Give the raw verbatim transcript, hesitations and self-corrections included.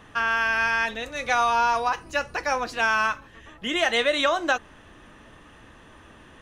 あー、ヌヌが終わっちゃったかもしらん。リレアレベルよんだ。